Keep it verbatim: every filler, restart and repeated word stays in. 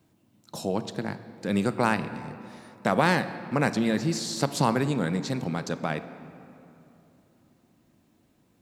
โค้ชก็ได้แต่อันนี้ก็ใกล้นะแต่ว่ามันอาจจะมีอะไรที่ซับซ้อนไม่ได้ยิ่งกว่านั้นอย่างเช่นผมอาจจะไป